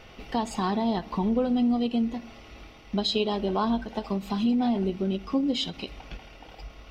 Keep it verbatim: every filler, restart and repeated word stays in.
އެކާ ސާރާއަށް ކޮންގުޅުމެއް އޮވިގެންތަ؟ ބަޝީރާގެ ވާހަކަތަކުން ފަހީމާއަށް ލިބުނީ ކުއްލި ޝޮކެއް